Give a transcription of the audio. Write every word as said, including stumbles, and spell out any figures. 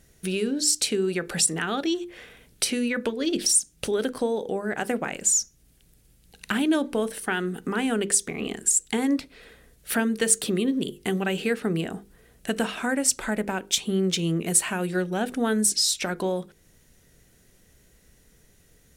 views, to your personality, to your beliefs, political or otherwise. I know both from my own experience and from this community and what I hear from you, that the hardest part about changing is how your loved ones struggle